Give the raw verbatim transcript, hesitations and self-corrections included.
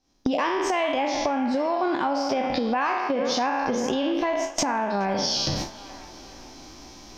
Die Anzahl der Sponsoren aus der Privatwirtschaft ist ebenfalls zahlreich.